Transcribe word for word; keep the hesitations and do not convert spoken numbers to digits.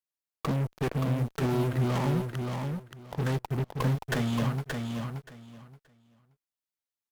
குடை கொடுக்கும் கையான் கையான் கையான் கையான்